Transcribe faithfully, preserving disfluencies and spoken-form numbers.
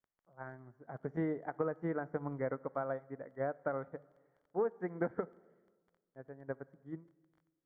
Langsung, aku sih, aku lagi langsung menggaruk kepala yang tidak gatal ya. Pusing tuh. Rasanya dapat segini.